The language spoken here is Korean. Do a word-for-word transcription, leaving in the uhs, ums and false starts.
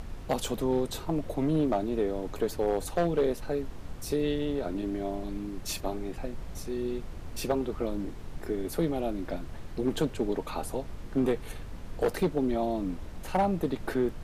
아, 저도 참 고민이 많이 돼요. 그래서 서울에 살지 아니면 지방에 살지, 지방도 그런 그 소위 말하는 그러니까 농촌 쪽으로 가서, 근데 어떻게 보면 사람들이 그